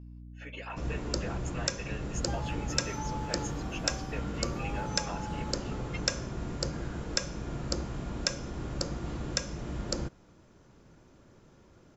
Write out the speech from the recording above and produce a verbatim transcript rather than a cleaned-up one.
Für die Anwendung der Arzneimittel ist ausschließlich der Gesundheitszustand der Pfleglinge maßgeblich.